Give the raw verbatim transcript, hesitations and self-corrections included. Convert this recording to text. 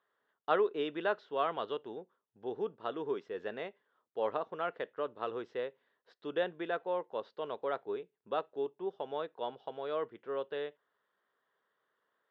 আৰু এইবিলাক চোৱাৰ মাজতো বহুত ভালো হৈছে, যেনে পঢ়া-শুনাৰ ক্ষেত্ৰত ভাল হৈছে, ষ্টুডেণ্টবিলাকৰ কষ্ট নকৰাকৈ বা ক'তো সময় কম সময়ৰ ভিতৰতে